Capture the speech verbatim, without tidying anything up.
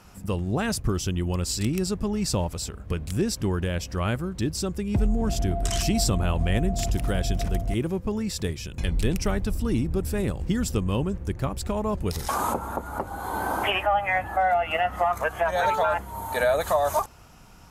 The last person you want to see is a police officer, but this DoorDash driver did something even more stupid. She somehow managed to crash into the gate of a police station and then tried to flee but failed. Here's the moment the cops caught up with her. P D calling Harrisburg, all units, what's happening? Get out of the car.